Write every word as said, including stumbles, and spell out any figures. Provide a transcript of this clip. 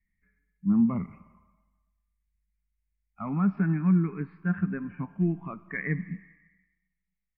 من بره. أو مثلا يقول له استخدم حقوقك كابن،